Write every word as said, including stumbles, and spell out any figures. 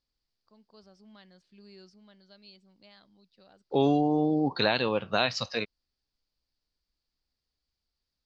con cosas humanas, fluidos humanos, a mí eso me da mucho asco. Uh, claro, ¿verdad? Eso está